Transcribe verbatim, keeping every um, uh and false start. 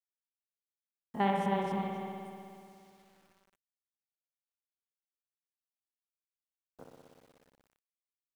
ใช่ใช่ใช่